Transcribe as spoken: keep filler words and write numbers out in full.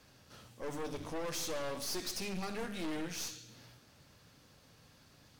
Over the course of sixteen hundred years,